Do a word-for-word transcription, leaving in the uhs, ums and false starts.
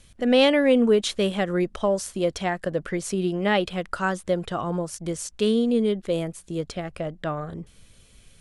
The manner in which they had repulsed the attack of the preceding night had caused them to almost disdain in advance the attack at dawn.